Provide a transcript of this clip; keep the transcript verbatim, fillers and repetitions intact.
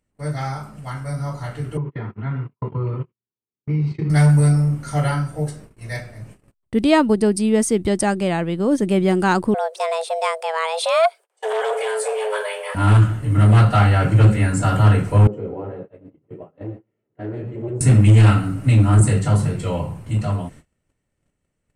với cả bản มืองเขาขาดทุกอย่างนั่นก็เบอร์มีชื่อนางเมืองเขาดังโคสอีเล็กဒုတိယဗိုလ်ချုပ်ကြီးရွက်စစ်ပြောကြားခဲ့တာတွေကိုစကားပြန်ကအခုလိုပြန်လည်ရှင်းပြခဲ့ပါတယ်ရှင်ကျွန်တော်တို့ပြန်ဆုံးမြန်မာနိုင်ငံဟာအင်မရာတာယာပြီးတော့ပြန်စားထားတဲ့ပေါ်ကျွေသွားတဲ့တိုင်းပြည်ဖြစ်ပါတယ်ဒါပေမဲ့ဒီဝန်စစ်မီးရနှစ်၅၀ ၆၀ကျော်ဒီတောင်း